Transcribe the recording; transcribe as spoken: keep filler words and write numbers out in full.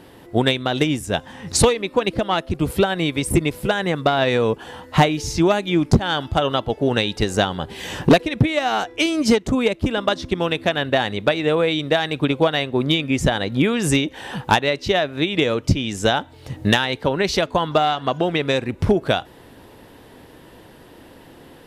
unaimaliza. So imekuwa ni kama kitu fulani hivi, sini fulani ambayo haishiwagi utamu pale unapokuwa unaitazama. Lakini pia nje tu ya kila ambacho kimeonekana ndani, by the way ndani kulikuwa na engo nyingi sana. Juzi aliachia video teaser na ikaonesha kwamba mabomu yameripuka.